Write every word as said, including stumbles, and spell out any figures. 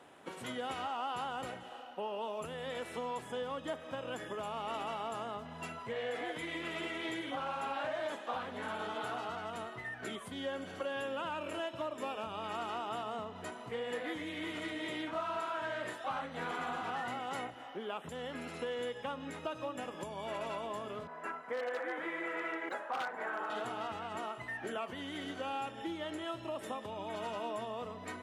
Por eso se oye este refrán, que viva España, y siempre la recordará, que viva España. La gente canta con ardor, que viva España. La vida tiene otro sabor,